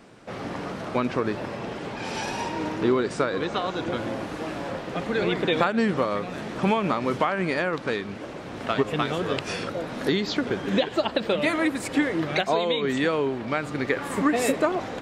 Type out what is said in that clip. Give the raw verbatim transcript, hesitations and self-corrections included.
One trolley. Are you all excited? Where's that other trolley? I put it, you put it Danu, bro. Come on, man. We're buying an aeroplane. With, can you hold it? Are you stripping? That's what I thought. Get ready for security, man. That's what oh, he means. Yo, man's gonna get frisked up.